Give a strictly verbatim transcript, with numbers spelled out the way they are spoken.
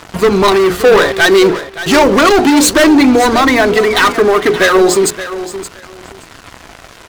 the money for it. I mean, you will be spending more money on getting aftermarket barrels and